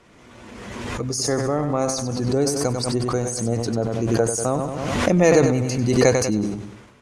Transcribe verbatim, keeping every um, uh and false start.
Observar o máximo de dois campos de conhecimento na aplicação é meramente indicativo.